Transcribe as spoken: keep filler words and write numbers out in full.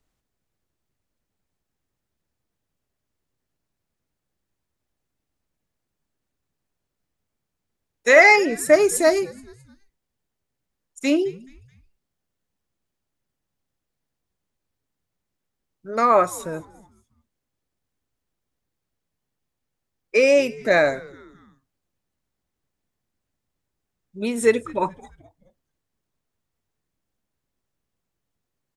Sei, sei, sei. Sim. Nossa. Eita. Misericórdia.